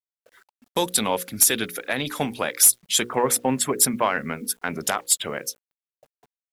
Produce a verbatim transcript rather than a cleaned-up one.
Bogdanov considered that any complex should correspond to its environment and adapt to it.